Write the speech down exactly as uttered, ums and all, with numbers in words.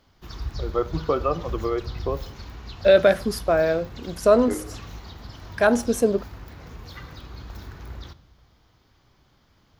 Bei Fußball dann oder bei welchem Sport? Äh, bei Fußball. Und sonst okay. ganz bisschen